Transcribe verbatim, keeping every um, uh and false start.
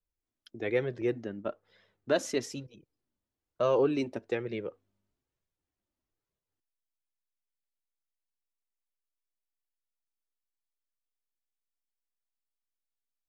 ده جامد جدا بقى. بس يا سيدي، اه قول لي انت بتعمل ايه بقى.